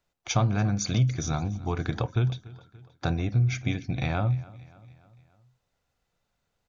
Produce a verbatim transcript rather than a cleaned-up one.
John Lennons Leadgesang wurde gedoppelt, daneben spielten er